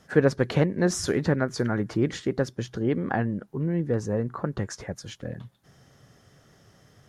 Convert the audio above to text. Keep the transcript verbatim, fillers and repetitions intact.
Für das Bekenntnis zur Internationalität steht das Bestreben, einen universellen Kontext herzustellen.